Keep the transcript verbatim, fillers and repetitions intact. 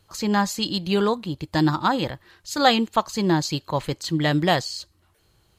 vaksinasi ideologi di tanah air selain vaksinasi covid sembilan belas.